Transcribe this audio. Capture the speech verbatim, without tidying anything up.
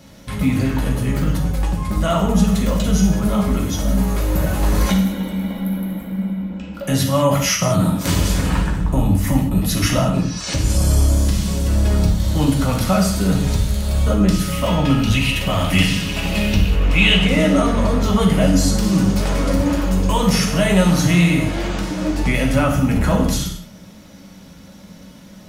die Welt entwickeln. Darum sind wir auf der Suche nach Lösungen. Es braucht Spannung, um Funken zu schlagen. Und Kontraste, damit Formen sichtbar werden. Wir gehen an unsere Grenzen und sprengen sie. Wir entwerfen mit Codes